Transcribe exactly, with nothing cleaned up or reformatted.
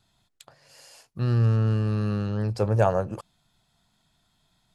嗯，怎么讲呢？